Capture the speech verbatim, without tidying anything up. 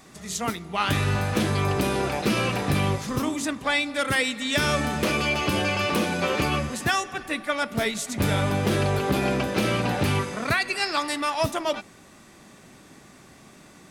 This running wild, cruising, playing the radio. There's no particular place to go. Riding along in my automobile.